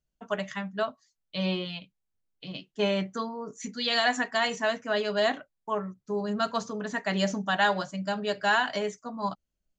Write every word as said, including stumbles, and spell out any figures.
por ejemplo, eh, eh, que tú, si tú llegaras acá y sabes que va a llover, por tu misma costumbre sacarías un paraguas. En cambio acá es como